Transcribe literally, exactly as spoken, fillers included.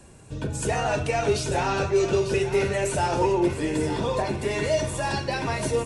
Se ela quer o estável do P T nessa roupa, tá interessada, mas eu